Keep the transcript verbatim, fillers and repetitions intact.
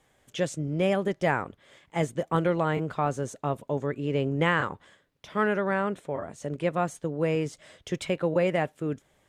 Just nailed it down as the underlying causes of overeating. Now, turn it around for us and give us the ways to take away that food